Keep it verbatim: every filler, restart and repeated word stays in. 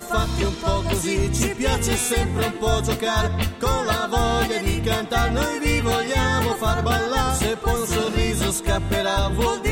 Fatti un po' così, ci piace sempre un po' giocare, con la voglia di cantare noi vi vogliamo far ballare. Se poi un sorriso scapperà vuol dire